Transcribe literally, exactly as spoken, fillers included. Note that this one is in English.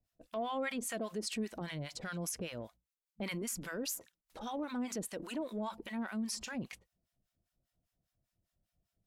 already settled this truth on an eternal scale. And in this verse, Paul reminds us that we don't walk in our own strength.